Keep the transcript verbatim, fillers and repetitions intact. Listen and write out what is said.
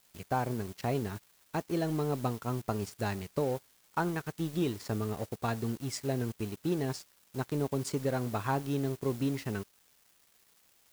militar ng China at ilang mga bangkang pangisda nito ang nakatigil sa mga okupadong isla ng Pilipinas na kinukonsiderang bahagi ng probinsya ng